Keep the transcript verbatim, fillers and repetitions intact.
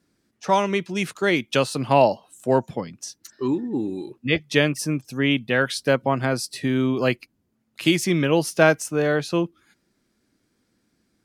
Toronto Maple Leaf great Justin Hall, four points. Ooh. Nick Jensen, three. Derek Stepan has two. Like Casey Middlestats there. So